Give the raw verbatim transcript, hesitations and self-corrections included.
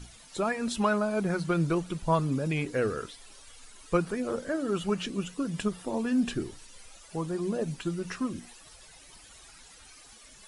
Science, my lad, has been built upon many errors, but they are errors which it was good to fall into, for they led to the truth.